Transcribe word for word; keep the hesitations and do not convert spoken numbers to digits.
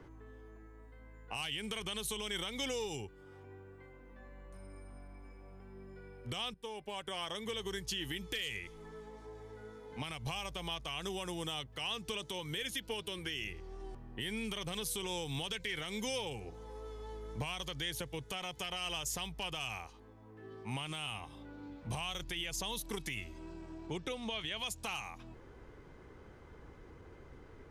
ఆ ఇంద్రధనుస్సులోని రంగులు, దాంతో పాటు ఆ రంగుల గురించి వింటే మన భారతమాత అణువణువున కాంతులతో మెరిసిపోతుంది. ఇంద్రధనుస్సులో మొదటి రంగు భారతదేశపు తరతరాల సంపద, మన భారతీయ సంస్కృతి, కుటుంబ వ్యవస్థ.